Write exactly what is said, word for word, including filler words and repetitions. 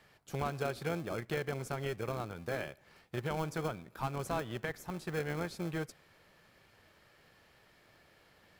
중환자실은 열 개 병상이 늘어나는데 이 병원 측은 간호사 이백삼십여 명을 신규